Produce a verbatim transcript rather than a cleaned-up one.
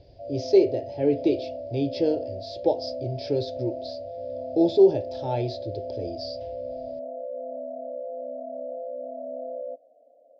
He said that heritage, nature and sports interest groups also have ties to the place.